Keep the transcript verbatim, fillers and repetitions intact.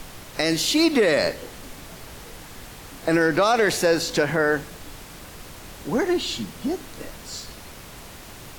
And she did. And her daughter says to her, where does she get this?